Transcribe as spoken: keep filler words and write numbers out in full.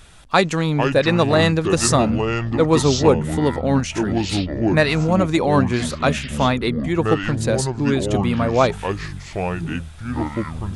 I dreamed I that in the land of the sun, the there was a wood sun, full of orange trees, and that in one of the oranges I should find a beautiful princess who is to be my wife.